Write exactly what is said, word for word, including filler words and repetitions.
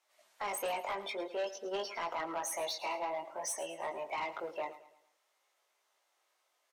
وضعیتم جوریه که یک قدم با سرچ کردن پست ایرانی در گوگل